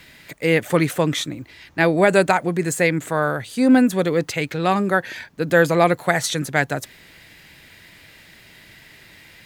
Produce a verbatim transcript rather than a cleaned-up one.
uh, fully functioning. Now, whether that would be the same for humans, whether it would take longer, there's a lot of questions about that.